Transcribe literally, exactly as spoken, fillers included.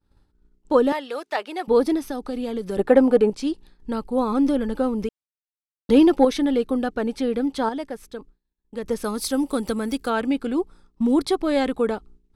పొలాల్లో తగిన భోజన సౌకర్యాలు దొరకడం గురించి నాకు ఆందోళనగా ఉంది. సరైన పోషణ లేకుండా పనిచేయడం చాలా కష్టం. గత సంవత్సరం కొంతమంది కార్మికులు మూర్ఛపోయారు కూడా.